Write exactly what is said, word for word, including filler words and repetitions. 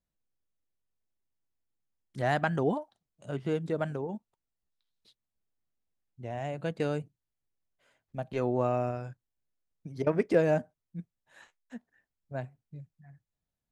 Dạ banh đũa, hồi xưa em chơi banh đũa. Dạ em có chơi, mặc dù uh, dạ không biết chơi hả. Mà